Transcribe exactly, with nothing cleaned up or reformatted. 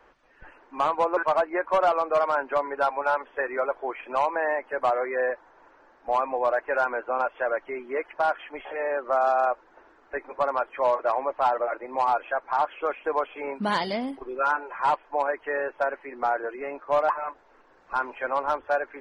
من والا فقط یه کار الان دارم انجام میدم، اونم سریال خوشنامه که برای ماه مبارک رمضان از شبکه یک پخش میشه و فکر میکنم از چهاردهم فروردین ما هر شب پخش داشته باشیم. بله. حدوداً هفت ماهه که سر فیلم برداری این کارم، همچنان هم سر